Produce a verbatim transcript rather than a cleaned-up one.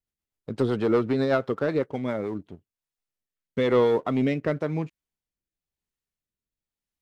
Entonces yo los vine a tocar ya como de adulto. Pero a mí me encantan mucho.